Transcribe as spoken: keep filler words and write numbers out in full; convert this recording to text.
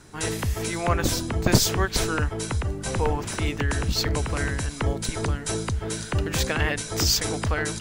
If you want to, this works for both either single player and multiplayer. We're just gonna head to single player.